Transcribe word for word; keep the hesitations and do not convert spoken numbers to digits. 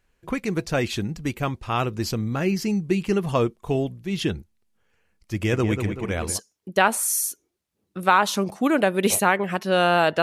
A quick invitation to become part of this amazing beacon of hope called Vision. Together, Together we can we put our... Das war schon cool und da würde ich sagen, hatte